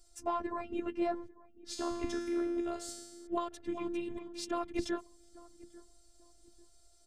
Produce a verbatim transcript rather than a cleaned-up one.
What's bothering you again? Stop interfering with us. What do you mean, stop inter-